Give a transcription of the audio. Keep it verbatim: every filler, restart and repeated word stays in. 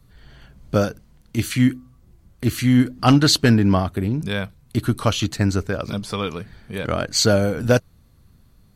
But if you if you underspend in marketing, yeah. it could cost you tens of thousands. Absolutely, yeah. Right, so that